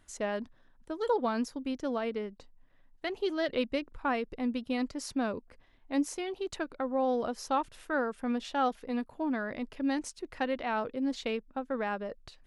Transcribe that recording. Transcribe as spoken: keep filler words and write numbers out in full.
said, "The little ones will be delighted." Then he lit a big pipe and began to smoke, and soon he took a roll of soft fur from a shelf in a corner and commenced to cut it out in the shape of a rabbit.